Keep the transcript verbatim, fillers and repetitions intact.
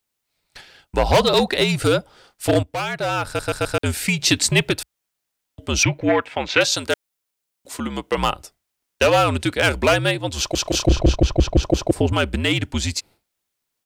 We hadden ook even voor een paar dagen een featured snippet op een zoekwoord van zesendertig volume per maand. Daar waren we natuurlijk erg blij mee, want we scoren volgens mij beneden positie